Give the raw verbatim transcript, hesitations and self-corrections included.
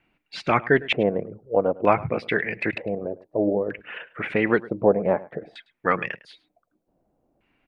Stockard Channing won a Blockbuster Entertainment Award for Favorite Supporting Actress, Romance.